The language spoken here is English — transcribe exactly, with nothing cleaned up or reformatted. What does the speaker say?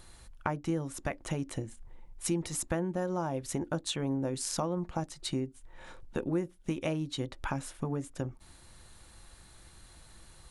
Ideal spectators seem to spend their lives in uttering those solemn platitudes that with the aged pass for wisdom.